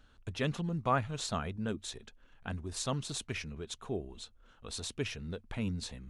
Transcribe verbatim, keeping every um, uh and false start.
A gentleman by her side notes it, and with some suspicion of its cause, a suspicion that pains him.